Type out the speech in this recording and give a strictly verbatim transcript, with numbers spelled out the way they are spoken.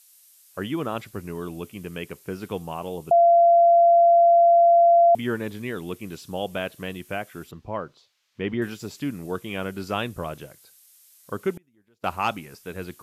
Are you an entrepreneur looking to make a physical model of a Maybe you're an engineer looking to small batch manufacture some parts. Maybe you're just a student working on a design project. Or it could be that you're just a hobbyist that has a